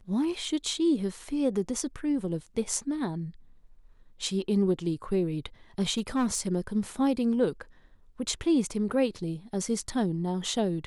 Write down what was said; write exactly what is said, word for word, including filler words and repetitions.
Why should she have feared the disapproval of this man? She inwardly queried as she cast him a confiding look, which pleased him greatly, as his tone now showed.